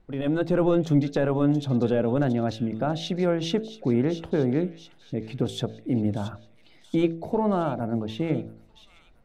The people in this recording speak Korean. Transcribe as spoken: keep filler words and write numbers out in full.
우리 렘넌트 여러분, 중직자 여러분, 전도자 여러분 안녕하십니까? 십이월 십구일 토요일 기도수첩입니다. 이 코로나라는 것이